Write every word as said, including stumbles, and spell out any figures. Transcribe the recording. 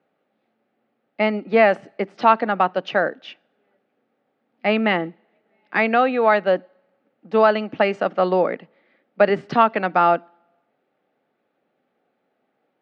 And yes, it's talking about the church. Amen. I know you are the dwelling place of the Lord, but it's talking about